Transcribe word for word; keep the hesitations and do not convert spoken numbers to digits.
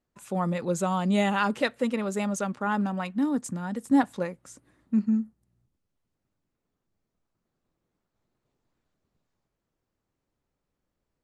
Form it was on. Yeah, I kept thinking it was Amazon Prime, and I'm like, no, it's not. It's Netflix. Hmm.